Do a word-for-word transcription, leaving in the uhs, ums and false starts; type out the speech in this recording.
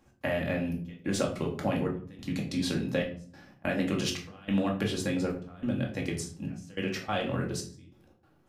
and, and get yourself to a point where you think you can do certain things. And I think you'll just try more ambitious things over time, and I think it's necessary to try in order to succeed.